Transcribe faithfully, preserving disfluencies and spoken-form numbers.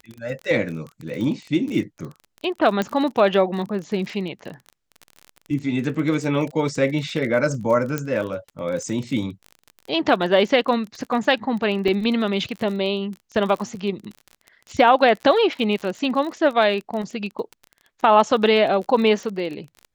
Ele não é eterno, ele é infinito. Então, mas como pode alguma coisa ser infinita? Infinita porque você não consegue enxergar as bordas dela. Ó, é sem fim. Então, mas aí você, com- você consegue compreender minimamente que também você não vai conseguir. Se algo é tão infinito assim, como que você vai conseguir co- falar sobre eh, o começo dele?